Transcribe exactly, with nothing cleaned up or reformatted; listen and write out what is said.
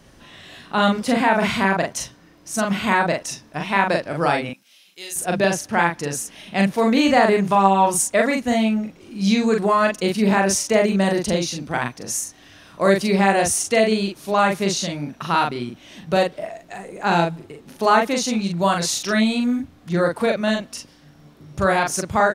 Um, to have a habit, some habit, a habit of writing is a best practice. And for me, that involves everything you would want if you had a steady meditation practice, or if you had a steady fly fishing hobby. But uh, fly fishing, you'd want a stream, your equipment, perhaps a partner.